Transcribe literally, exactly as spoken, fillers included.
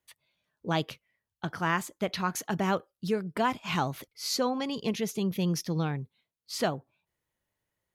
like a class that talks about your gut health. So many interesting things to learn. So